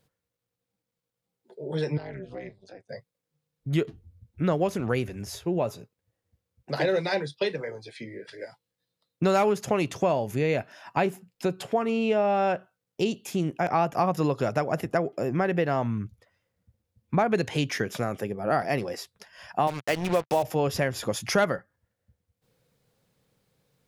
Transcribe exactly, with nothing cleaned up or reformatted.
Was it Niners Ravens? I think. You, no, it wasn't Ravens. Who was it? I know the Niners played the Ravens a few years ago. No, that was twenty twelve. Yeah, yeah. I the twenty eighteen. I, I'll, I'll have to look it up. That I think that it might have been um, might have been the Patriots. Now I'm thinking about it. All right. Anyways, um, and you went Buffalo, San Francisco. So Trevor,